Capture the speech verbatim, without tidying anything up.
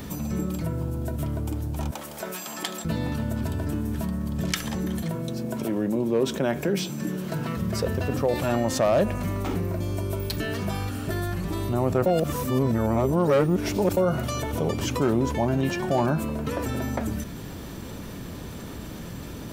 Simply remove those connectors. Set the control panel aside. Now with our Phillips screws, one in each corner.